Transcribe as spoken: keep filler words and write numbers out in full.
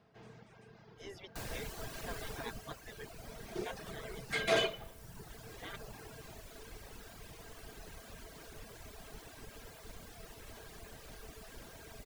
dix-huit rue quatre-vingt-huit.